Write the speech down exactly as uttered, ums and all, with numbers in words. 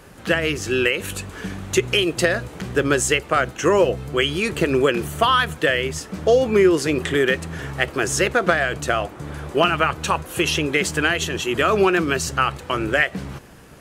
days left to enter the Mazeppa draw, where you can win five days, all meals included, at Mazeppa Bay Hotel, one of our top fishing destinations. You don't want to miss out on that.